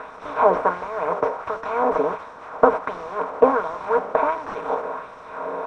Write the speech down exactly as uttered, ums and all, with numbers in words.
he has the merit for Pansy of being in love with Pansy.